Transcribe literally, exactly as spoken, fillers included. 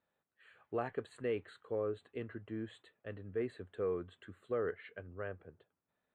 Lack of snakes caused introduced and invasive toads to flourish and rampant.